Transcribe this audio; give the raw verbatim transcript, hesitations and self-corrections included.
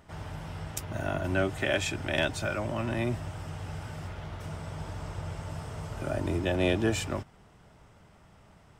Uh, no cash advance. I don't want any. Do I need any additional?